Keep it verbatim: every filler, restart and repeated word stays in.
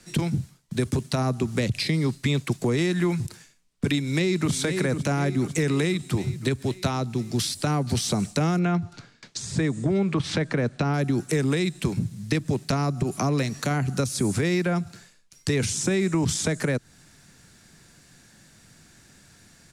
Deputado Betinho Pinto Coelho. Primeiro secretário eleito, deputado Gustavo Santana. Segundo secretário eleito, deputado Alencar da Silveira. Terceiro secretário